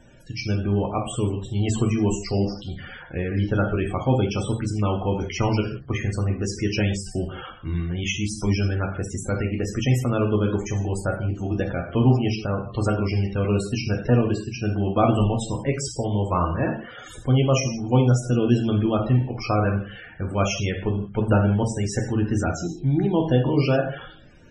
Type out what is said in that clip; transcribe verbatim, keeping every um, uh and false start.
było absolutnie, nie schodziło z czołówki literatury fachowej, czasopism naukowych, książek poświęconych bezpieczeństwu. Jeśli spojrzymy na kwestię strategii bezpieczeństwa narodowego w ciągu ostatnich dwóch dekad, to również to, to zagrożenie terrorystyczne, terrorystyczne było bardzo mocno eksponowane, ponieważ wojna z terroryzmem była tym obszarem właśnie pod, poddanym mocnej sekurytyzacji, mimo tego, że